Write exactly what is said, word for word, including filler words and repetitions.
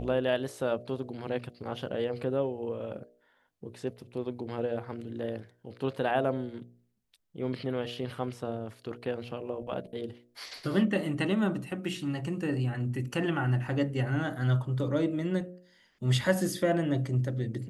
والله لا، لسه بطولة الجمهورية كانت من عشر أيام كده و... وكسبت بطولة الجمهورية الحمد لله يعني. وبطولة العالم يوم اتنين وعشرين خمسة في تركيا إن شاء الله، وبعد عيلي. طب انت انت ليه ما بتحبش انك انت يعني تتكلم عن الحاجات دي؟ يعني انا انا كنت قريب منك ومش حاسس فعلا انك انت ب-